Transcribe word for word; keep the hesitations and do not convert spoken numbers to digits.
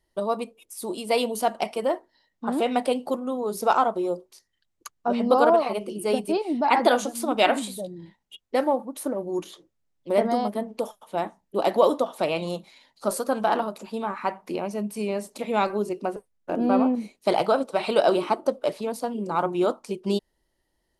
اللي هو بتسوقي زي مسابقة كده. مم. حرفيا مكان كله سباق عربيات. بحب اجرب الله، الحاجات اللي ده زي دي. فين بقى؟ حتى لو ده ده شخص ما نفسي بيعرفش يس- جدا. ده موجود في العبور. بجد تمام. مكان تحفة واجواءه تحفة يعني. خاصة بقى لو هتروحي مع حد، يعني مثلا انت مثلا تروحي مع جوزك مثلا، فاهمة؟ امم. فالاجواء بتبقى حلوة قوي. حتى بيبقى في مثلا عربيات الاتنين.